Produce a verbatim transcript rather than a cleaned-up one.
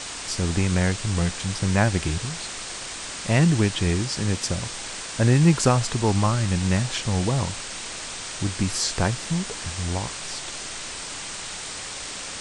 of the American merchants and navigators, and which is, in itself, an inexhaustible mine of national wealth, would be stifled and lost.